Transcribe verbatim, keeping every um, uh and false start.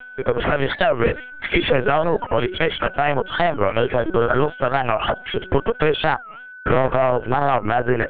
ובכלל נכתב, כפי שהזהרנו כמו לפני שנתיים אתכם, ואומר כאן אלוף פרן על חשפות הפשע, לא עבר זמן רב מאז